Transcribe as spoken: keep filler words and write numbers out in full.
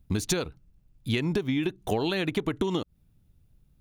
Mister, എന്റെ വീട് കൊള്ളയടിക്കപ്പെട്ടൂന്ന്.